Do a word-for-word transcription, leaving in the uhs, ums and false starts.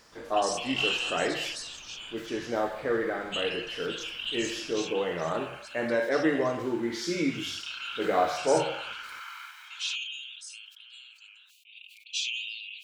of Jesus Christ, which is now carried on by the church, is still going on, and that everyone who receives the gospel